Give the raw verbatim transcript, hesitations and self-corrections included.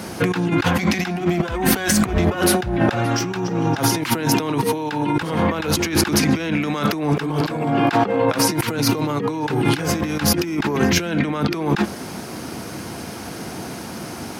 Victory no be my who first go the battle. True, I've seen friends down the fold. Man the streets go to bend, low my tone. I've seen friends come and go. Yes, they stay, but trend, low my tone.